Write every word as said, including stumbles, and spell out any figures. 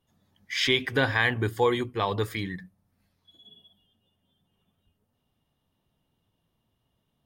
Shake the hand before you plough the field.